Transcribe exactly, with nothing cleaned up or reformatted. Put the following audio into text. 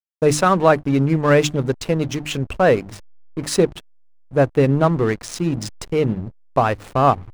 They sound like the enumeration of the ten Egyptian plagues, except that their number exceeds ten by far.